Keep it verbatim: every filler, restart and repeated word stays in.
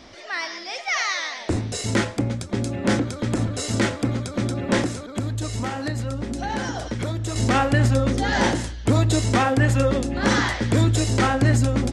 My lizard. Who took my lizard? Who took my lizard?